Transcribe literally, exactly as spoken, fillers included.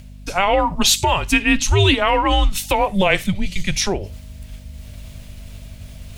our response. It's really our own thought life that we can control.